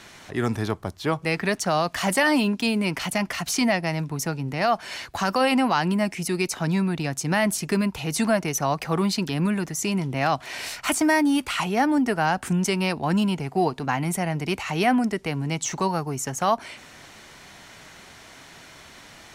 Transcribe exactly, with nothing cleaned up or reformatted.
이런 대접받죠? 네, 그렇죠. 가장 인기 있는, 가장 값이 나가는 보석인데요. 과거에는 왕이나 귀족의 전유물이었지만 지금은 대주가 돼서 결혼식 예물로도 쓰이는데요. 하지만 이 다이아몬드가 분쟁의 원인이 되고 또 많은 사람들이 다이아몬드 때문에 죽어가고 있어서